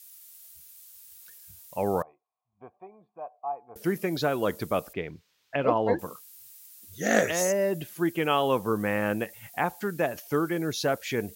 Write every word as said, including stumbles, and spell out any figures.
All right. The things that I, the three things I liked about the game. Ed okay. Oliver. Yes. Ed freaking Oliver, man. After that third interception,